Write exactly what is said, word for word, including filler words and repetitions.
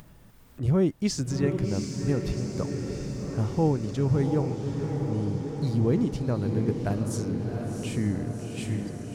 你会一时之间可能没有听懂，然后你就会用你以为你听到的那个单字去去